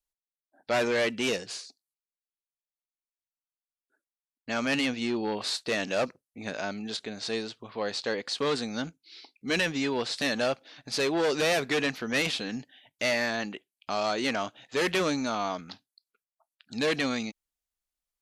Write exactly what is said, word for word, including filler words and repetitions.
by their ideas. Now, many of you will stand up. I'm just going to say this before I start exposing them. Many of you will stand up and say, well, they have good information, and uh, you know, they're doing um, they're doing